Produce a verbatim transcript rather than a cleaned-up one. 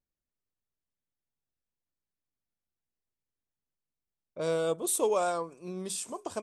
أه بص، هو مش مطبخ